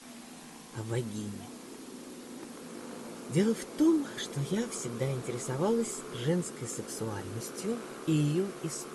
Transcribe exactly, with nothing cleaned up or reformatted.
о вагине. Дело в том, что я всегда интересовалась женской сексуальностью и ее историей.